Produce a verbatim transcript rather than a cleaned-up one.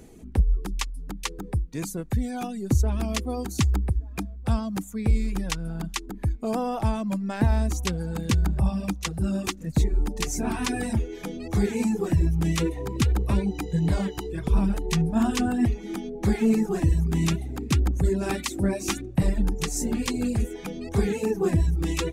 Disappear all your sorrows. I'ma free ya. Oh, I'm a master of the love that you desire. Breathe with me. Open up your heart and mind. Breathe with me. Relax, rest, and receive. Breathe with me.